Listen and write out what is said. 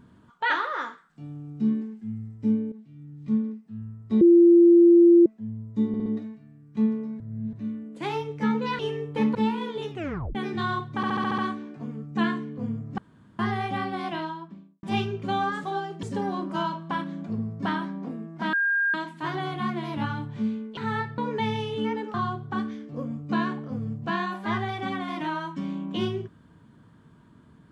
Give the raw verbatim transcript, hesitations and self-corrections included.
爸。Tänk om jag inte blev liten apa. Umpa, umpa, fallerallera. Tänk vad folk stå och gapa. Umpa, umpa, fallerallera. Jag hade på mig en apa. Umpa, umpa, fallerallera.